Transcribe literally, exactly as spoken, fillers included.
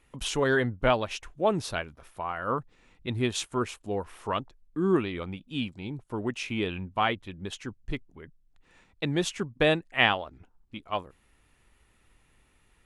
Sawyer embellished one side of the fire in his first-floor front early on the evening for which he had invited Mister Pickwick, and Mister Ben Allen the other.